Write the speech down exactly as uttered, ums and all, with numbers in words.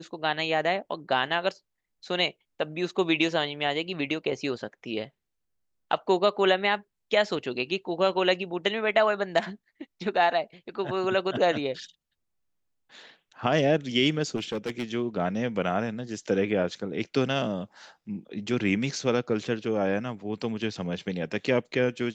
उसको गाना याद आए, और गाना अगर सुने तब भी उसको वीडियो समझ में आ जाए कि वीडियो कैसी हो सकती है। अब कोका कोला में आप क्या सोचोगे कि कोका कोला की बोतल में बैठा हुआ है बंदा जो गा रहा है, कोका कोला खुद गा रही है। हाँ यार, यही मैं सोच रहा था कि जो गाने बना रहे हैं ना जिस तरह के आजकल, एक तो ना म, जो रीमिक्स वाला कल्चर जो आया है ना, वो तो मुझे समझ में नहीं आता कि आप क्या जो